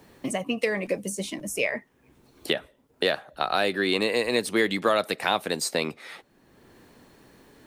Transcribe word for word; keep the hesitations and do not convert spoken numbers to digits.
I think they're in a good position this year. Yeah, yeah, I agree. And, it, and it's weird. You brought up the confidence thing.